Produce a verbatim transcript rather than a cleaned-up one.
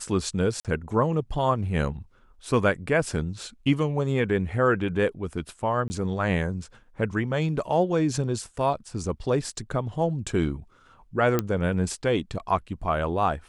restlessness had grown upon him, so that Gesens, even when he had inherited it with its farms and lands, had remained always in his thoughts as a place to come home to, rather than an estate to occupy a life.